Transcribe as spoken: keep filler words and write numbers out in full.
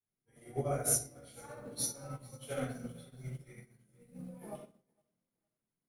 wasi ashaka gusa n'icyaha cy'iteka